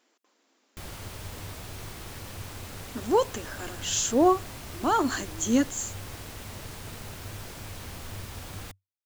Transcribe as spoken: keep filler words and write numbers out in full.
Вот и хорошо, молодец.